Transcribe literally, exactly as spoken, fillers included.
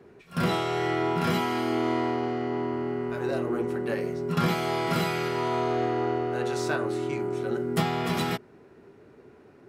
I mean, that'll ring for days. That just sounds huge, doesn't it?